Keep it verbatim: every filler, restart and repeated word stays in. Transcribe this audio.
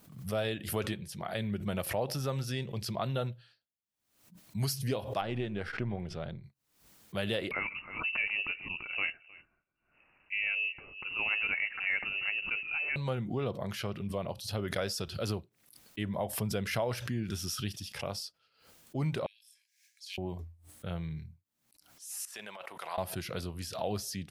weil ich wollte ihn zum einen mit meiner Frau zusammen sehen und zum anderen mussten wir auch beide in der Stimmung sein. Weil der mal im Urlaub angeschaut und waren auch total begeistert. Also eben auch von seinem Schauspiel, das ist richtig krass. Und auch so ähm, cinematografisch, also wie es aussieht.